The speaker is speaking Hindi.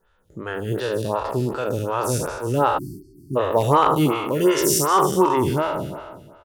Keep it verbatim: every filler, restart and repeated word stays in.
मैंने जब बाथरूम का दरवाज़ा खोला, तो वहाँ एक बड़ी साँप खुली है।